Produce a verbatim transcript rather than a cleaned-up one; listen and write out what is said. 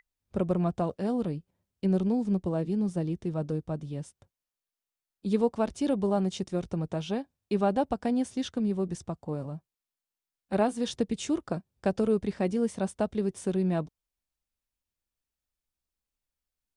Пробормотал Элрой и нырнул в наполовину залитый водой подъезд. Его квартира была на четвертом этаже, и вода пока не слишком его беспокоила. Разве что печурка, которую приходилось растапливать сырыми облаками.